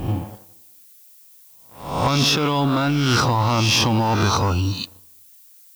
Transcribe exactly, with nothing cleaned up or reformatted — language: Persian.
آنچه را من می‌خواهم شما بخواهید.